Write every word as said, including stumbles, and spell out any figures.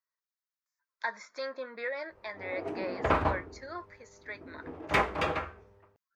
A distinct in bearing and direct gaze were two of his trademarks.